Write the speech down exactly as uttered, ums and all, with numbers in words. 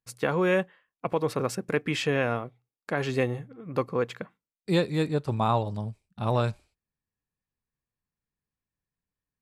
stiahuje a potom sa zase prepíše a každý deň do kolečka. Je, je, je to málo, no, ale